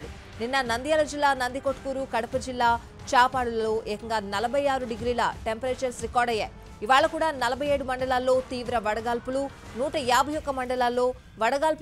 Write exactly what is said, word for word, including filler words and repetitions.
నిన్న నంద్యాల జిల్లా నందికొట్కూరు, కడప జిల్లా చాపాడులలో ఏకంగా నలభై ఆరు డిగ్రీల టెంపరేచర్స్ రికార్డ్ అయ్యాయి. ఇవాళ కూడా నలభై ఏడు మండలాల్లో తీవ్ర వడగాల్పులు, నూట యాభై ఒక్క మండలాల్లో వడగాల్పులు